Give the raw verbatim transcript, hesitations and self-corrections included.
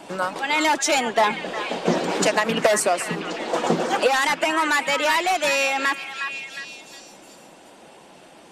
No. Ponele ochenta. ochenta mil pesos. Y ahora tengo materiales de más